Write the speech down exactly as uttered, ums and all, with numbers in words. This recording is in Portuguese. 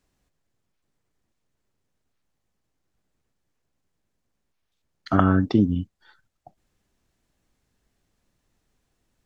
Ah, entendi.